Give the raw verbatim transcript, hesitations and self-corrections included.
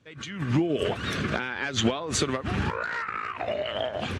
They do roar uh, as well, sort of a